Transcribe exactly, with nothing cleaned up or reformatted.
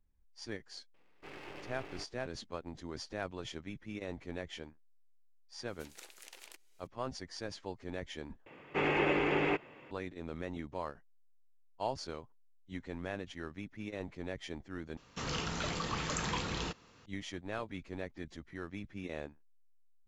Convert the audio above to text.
six. Tap the status button to establish a V P N connection. seven. Upon successful connection, displayed in the menu bar. Also, you can manage your V P N connection through the. You should now be connected to PureVPN.